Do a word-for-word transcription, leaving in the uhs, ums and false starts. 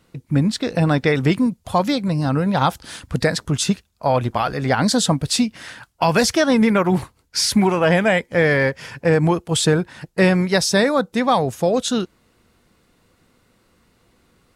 et menneske, Henrik Dahl? Hvilken påvirkning har du egentlig haft på dansk politik og Liberal Alliance som parti? Og hvad sker der egentlig, når du smutter dig henad øh, øh, mod Bruxelles? Øh, jeg sagde jo, at det var jo fortid.